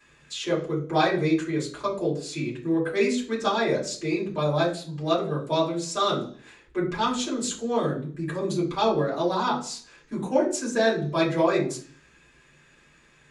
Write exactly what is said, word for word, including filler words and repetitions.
Ship with bride of Atreus' cuckold seed, nor crazed Phrygia, stained by life's blood of her father's son. But passion scorned becomes a power, alas, who courts his end by drawings